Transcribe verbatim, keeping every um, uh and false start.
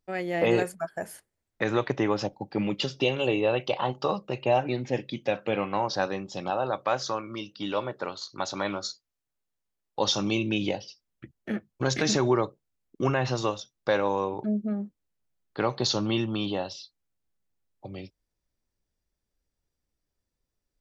allá en Eh, las bajas. es lo que te digo, o sea, como que muchos tienen la idea de que, ay, todo te queda bien cerquita, pero no, o sea, de Ensenada a La Paz son mil kilómetros, más o menos, o son mil millas. No estoy seguro, una de esas dos, pero Ujú. creo que son mil millas o mil.